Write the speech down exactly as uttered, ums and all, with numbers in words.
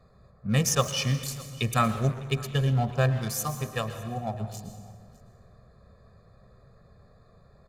Messerschütz est un groupe expérimental de Saint-Pétersbourg en Russie.